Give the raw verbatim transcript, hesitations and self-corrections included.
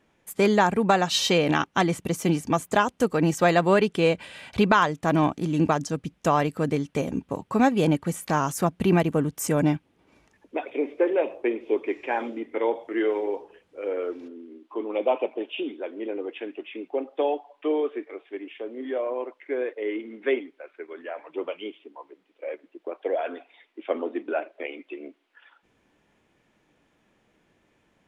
Stella ruba la scena all'espressionismo astratto con i suoi lavori che ribaltano il linguaggio pittorico del tempo. Come avviene questa sua prima rivoluzione? Ma Stella penso che cambi proprio ehm, con una data precisa, il millenovecentocinquantotto, si trasferisce a New York e inventa, se vogliamo, giovanissimo, ventitré ventiquattro anni, i famosi black painting.